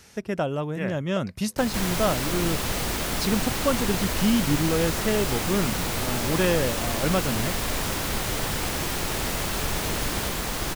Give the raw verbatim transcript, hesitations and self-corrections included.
선택해달라고 했냐면 예. 비슷한 식입니다. 그 지금 첫 번째 들으신 비 뮬러의 새 곡은 어, 올해 어, 얼마 전에